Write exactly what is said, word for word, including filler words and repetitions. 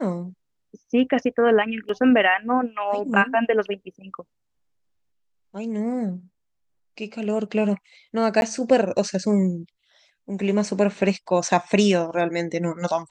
Oh, Sí, casi todo el año, incluso en verano ay, no no, bajan de los veinticinco. ay, no, qué calor, claro. No, acá es súper, o sea, es un, un clima súper fresco, o sea, frío realmente, no, no tan